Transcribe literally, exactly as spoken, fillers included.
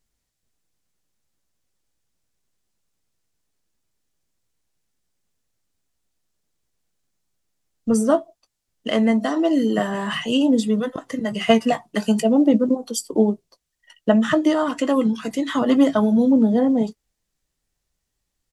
بالظبط. لان الدعم حقيقي مش بيبان وقت النجاحات، لا، لكن كمان بيبان وقت السقوط، لما حد يقع كده والمحيطين حواليه بيقوموه من غير ما